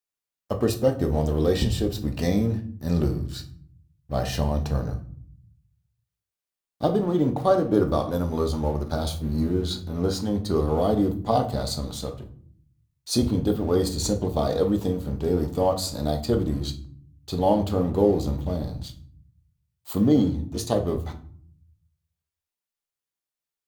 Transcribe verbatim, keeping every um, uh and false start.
A Perspective on the Relationships We Gain and Lose by Sean Turner. I've been reading quite a bit about minimalism over the past few years and listening to a variety of podcasts on the subject, seeking different ways to simplify everything from daily thoughts and activities to long-term goals and plans. For me, this type of